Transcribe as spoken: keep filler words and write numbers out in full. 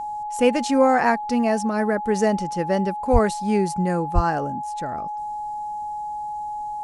Say that you are acting as my representative and, of course, use no violence, Charles.